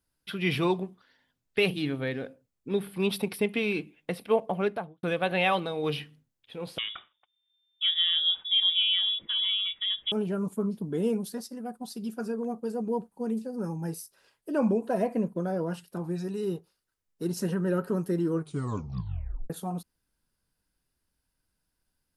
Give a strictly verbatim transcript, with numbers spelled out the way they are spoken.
de jogo terrível, velho. No fim, a gente tem que sempre. É sempre uma roleta russa, né? Vai ganhar ou não hoje. A gente não sabe. Ele já não foi muito bem, não sei se ele vai conseguir fazer alguma coisa boa pro Corinthians, não, mas ele é um bom técnico, né? Eu acho que talvez ele, ele seja melhor que o anterior, que é o pessoal não